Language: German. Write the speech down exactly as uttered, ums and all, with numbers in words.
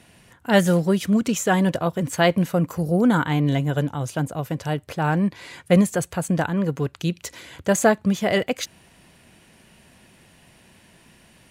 Also ruhig mutig sein und auch in Zeiten von Corona einen längeren Auslandsaufenthalt planen, wenn es das passende Angebot gibt. Das sagt Michael Eckstein.